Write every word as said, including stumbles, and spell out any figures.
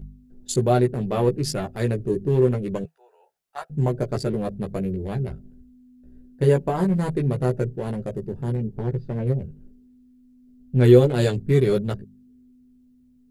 Subalit ang bawat isa ay nagtuturo ng ibang turo at magkakasalungat na paniniwala. Kaya paano natin matatagpuan ang katotohanan para sa ngayon? Ngayon ay ang period na